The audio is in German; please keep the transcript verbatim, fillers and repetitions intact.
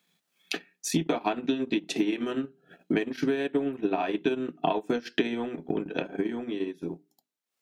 Sie behandeln die Themen Menschwerdung, Leiden, Auferstehung und Erhöhung Jesu.